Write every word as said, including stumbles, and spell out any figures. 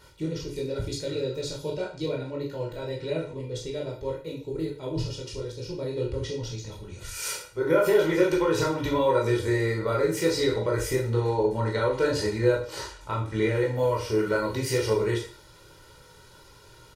y una instrucción de la Fiscalía del T S J llevan a Mónica Oltra a declarar como investigada por encubrir abusos sexuales de su marido el próximo seis de julio. Pues gracias, Vicente, por esa última hora desde Valencia. Sigue compareciendo Mónica Oltra. Enseguida ampliaremos la noticia sobre esto.